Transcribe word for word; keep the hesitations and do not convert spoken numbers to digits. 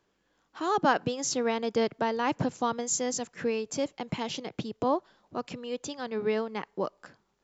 how about being serenaded by live performances of creative and passionate people while commuting on the rail network